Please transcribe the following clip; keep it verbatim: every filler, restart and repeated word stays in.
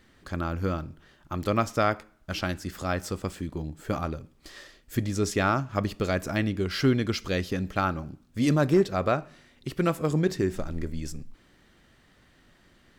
Kanal hören. Am Donnerstag erscheint sie frei zur Verfügung für alle. Für dieses Jahr habe ich bereits einige schöne Gespräche in Planung. Wie immer gilt aber, ich bin auf eure Mithilfe angewiesen.